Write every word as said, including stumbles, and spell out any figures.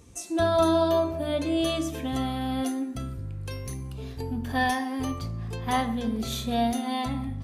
Nobody's friend, but I will share.